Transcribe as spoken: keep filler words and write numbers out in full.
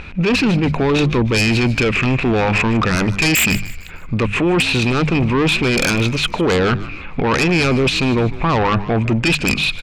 This is because it obeys a different law from gravitation. The force is not inversely as the square or any other single power of the distance.